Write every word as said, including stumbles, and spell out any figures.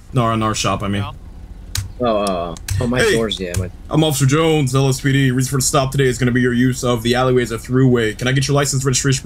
No, on our shop, I mean. Oh, uh, oh, my hey, doors, yeah. My I'm Officer Jones, L S P D. Reason for the stop today is going to be your use of the alleyways of Thruway. Can I get your license registration?